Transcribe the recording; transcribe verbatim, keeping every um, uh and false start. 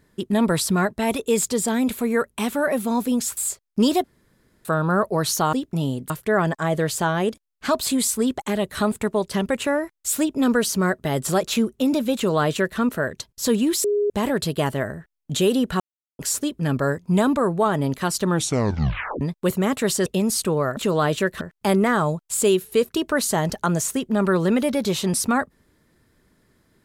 Sleep Number Smart Bed is designed for your ever-evolving s- Need a firmer or soft sleep needs. Softer on either side? Helps you sleep at a comfortable temperature? Sleep Number Smart Beds let you individualize your comfort, so you sleep better together. J D Power Sleep Number number one in customer service with mattresses in-store. Individualize your comfort. And now, save fifty percent on the Sleep Number limited edition smart